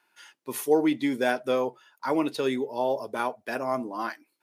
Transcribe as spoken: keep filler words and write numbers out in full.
Before we do that, though, I want to tell you all about BetOnline.